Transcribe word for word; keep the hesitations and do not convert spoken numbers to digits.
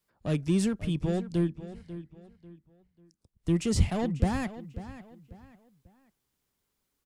Like, these are people, they're, they're just held back.